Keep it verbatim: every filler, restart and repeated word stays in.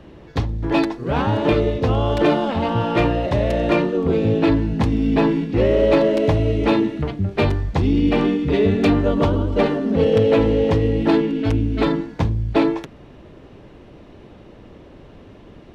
Riding on a high and windy day, deep in the month of May.